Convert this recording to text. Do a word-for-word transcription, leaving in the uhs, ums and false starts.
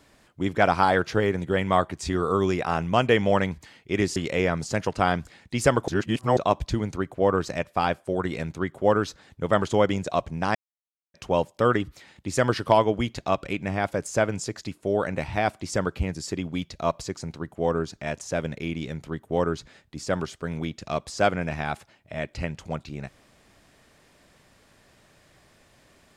We've got a higher trade in the grain markets here early on Monday morning. It is the A M Central Time. December up two and three quarters at five forty and three quarters. November soybeans up nine at twelve thirty. December Chicago wheat up eight and a half at seven sixty-four and a half. December Kansas City wheat up six and three quarters at seven eighty and three quarters. December spring wheat up seven and a half at ten twenty and a half.